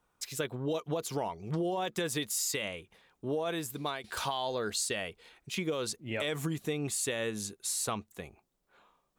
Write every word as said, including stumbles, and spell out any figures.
He's like, what? What's wrong? What does it say? What does the, my collar say? And she goes, yep. Everything says something.